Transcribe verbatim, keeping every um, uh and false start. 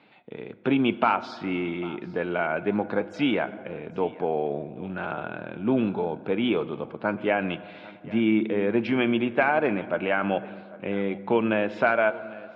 eh, primi passi della democrazia eh, dopo un lungo periodo, dopo tanti anni di eh, regime militare. Ne parliamo eh, con Sara